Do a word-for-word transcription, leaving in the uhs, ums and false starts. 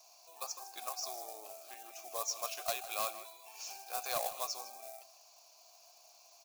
Was macht ihr noch so für YouTuber? Zum Beispiel iBlali. Der hatte ja auch mal so ein